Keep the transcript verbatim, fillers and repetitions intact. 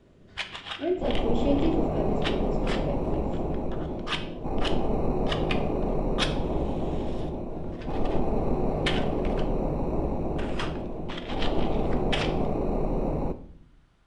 It's appreciative of others' perspective.